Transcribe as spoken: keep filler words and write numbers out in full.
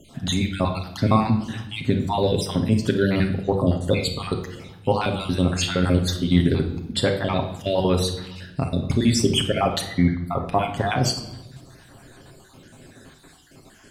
gmail dot com. You can follow us on Instagram or on Facebook. We'll have those in our show notes for you to check out, follow us. Uh, please subscribe to our podcast.